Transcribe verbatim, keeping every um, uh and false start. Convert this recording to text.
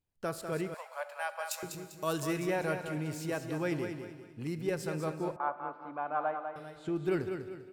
तस्करीको घटनापछि Algeria र Tunisia दुवैले लिबियासँगको आफ्नो सिमानालाई सुदृढ